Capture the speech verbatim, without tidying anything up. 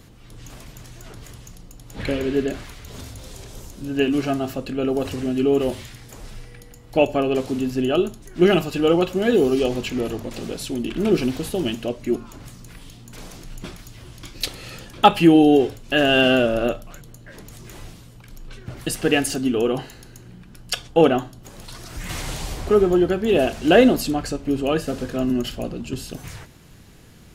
Ok, vedete? Vedete, Lucian ha fatto il livello quattro prima di loro. Qua ho parlato della Q di Ezreal. Lucian ha fatto il livello quattro prima di loro, io faccio il livello quattro adesso. Quindi il mio Lucian in questo momento ha più... Ha più... Eh, esperienza di loro. Ora, quello che voglio capire è... Lei non si maxa più su Alistar perché l'hanno nerfata, giusto?